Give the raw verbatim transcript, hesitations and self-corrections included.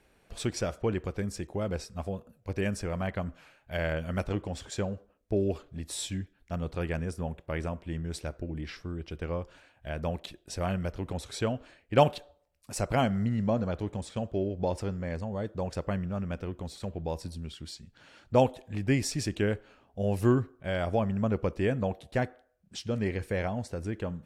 Pour ceux qui ne savent pas, les protéines, c'est quoi? Ben, dans le fond, protéines, c'est vraiment comme euh, un matériau de construction pour les tissus dans notre organisme. Donc, par exemple, les muscles, la peau, les cheveux, et cetera. Euh, donc, c'est vraiment un matériau de construction. Et donc, ça prend un minimum de matériaux de construction pour bâtir une maison, right? Donc, ça prend un minimum de matériaux de construction pour bâtir du muscle aussi. Donc, l'idée ici, c'est qu'on veut euh, avoir un minimum de protéines. Donc, quand je donne des références, c'est-à-dire comme